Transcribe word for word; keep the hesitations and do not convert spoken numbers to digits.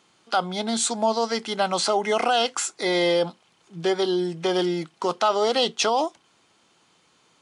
también en su modo de Tiranosaurio Rex, eh, desde, el, desde el costado derecho,